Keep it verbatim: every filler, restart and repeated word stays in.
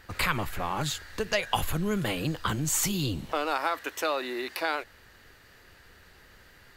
camouflage that they often remain unseen. And I have to tell you, you can't